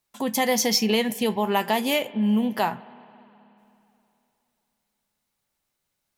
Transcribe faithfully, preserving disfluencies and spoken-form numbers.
escuchar ese silencio por la calle nunca.